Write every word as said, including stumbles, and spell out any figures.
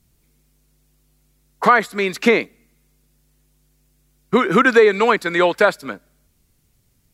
Christ means king. Who, who did they anoint in the Old Testament?